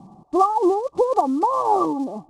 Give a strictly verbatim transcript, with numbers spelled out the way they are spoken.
Fly me to the moon!